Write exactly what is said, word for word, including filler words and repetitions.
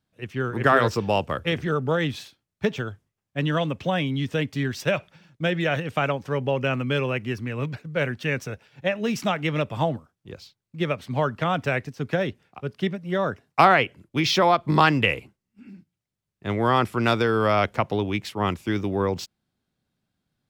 if you're regardless if you're, of ballpark, if you're a Braves pitcher and you're on the plane, you think to yourself, maybe I, if I don't throw a ball down the middle, that gives me a little bit better chance of at least not giving up a homer. Yes. Give up some hard contact. It's okay, but keep it in the yard. All right. We show up Monday, and we're on for another uh, couple of weeks. We're on Through the World